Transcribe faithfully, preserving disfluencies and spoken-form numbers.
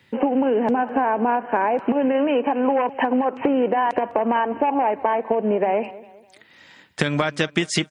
ทุกมือมาค้ามาขายมือนึงนี่คันรวมทั้งหมดสี่ด้านก็ประมาณสองร้อยปลายคนนี่ได้ถึงว่าจะปิดสิบ